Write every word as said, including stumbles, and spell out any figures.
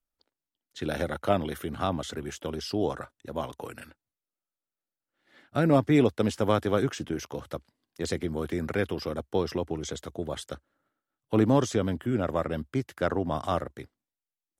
sillä herra Cunliffin hammasrivistö oli suora ja valkoinen. Ainoa piilottamista vaativa yksityiskohta, ja sekin voitiin retusoida pois lopullisesta kuvasta, oli morsiamen kyynärvarren pitkä ruma arpi.